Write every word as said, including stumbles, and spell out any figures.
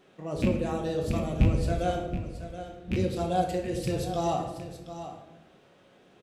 الرسول عليه الصلاة والسلام في صلاة الاستسقاء